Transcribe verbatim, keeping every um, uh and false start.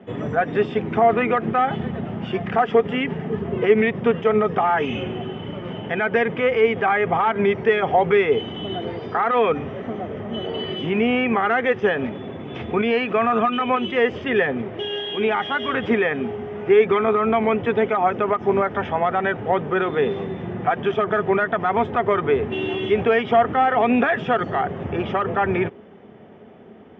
রাজ্যের শিক্ষা অধিকর্তা, শিক্ষা সচিব এই মৃত্যুর জন্য দায়ী। এনাদেরকে এই দায়ভার নিতে হবে, কারণ যিনি মারা গেছেন উনি এই গণধর্ণ মঞ্চে এসেছিলেন। উনি আশা করেছিলেন যে এই গণধর্ণ মঞ্চ থেকে হয়তোবা কোনো একটা সমাধানের পথ বেরোবে, রাজ্য সরকার কোনো একটা ব্যবস্থা করবে, কিন্তু এই সরকার অন্ধের সরকার। এই সরকার নির